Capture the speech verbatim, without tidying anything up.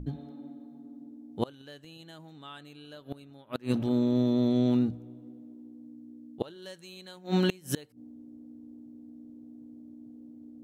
والذين هم عن اللغو معرضون والذين هم للزكاة